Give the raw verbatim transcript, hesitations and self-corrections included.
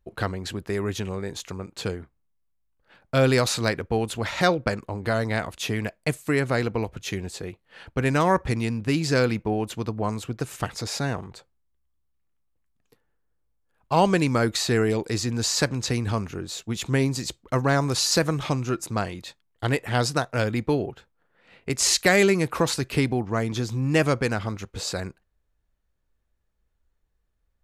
shortcomings with the original instrument too. Early oscillator boards were hell-bent on going out of tune at every available opportunity, but in our opinion these early boards were the ones with the fatter sound. Our Mini Moog serial is in the seventeen hundreds, which means it's around the seven hundredth made, and it has that early board. Its scaling across the keyboard range has never been one hundred percent,